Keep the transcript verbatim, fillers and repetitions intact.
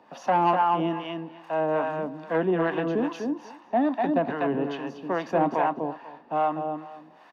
found in, in uh, earlier religions and contemporary religions. For example, um,